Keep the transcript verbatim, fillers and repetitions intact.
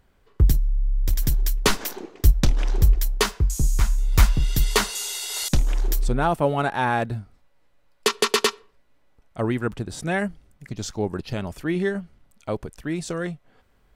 So now if I want to add a reverb to the snare, you can just go over to channel three here, output three, sorry.